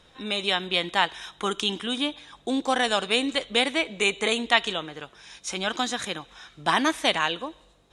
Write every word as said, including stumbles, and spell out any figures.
medioambiental, porque incluye un corredor verde de treinta kilómetros. Señor consejero, ¿van a hacer algo?